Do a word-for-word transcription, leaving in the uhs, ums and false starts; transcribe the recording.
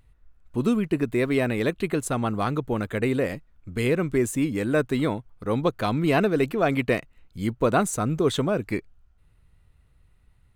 புது வீட்டுக்கு தேவையான எலக்ட்ரிக்கல் சாமான் வாங்கப் போன கடையில பேரம் பேசி எல்லாத்தையும் ரொம்ப கம்மியான விலைக்கு வாங்கிட்டேன், இப்ப தான் சந்தோஷமா இருக்கு.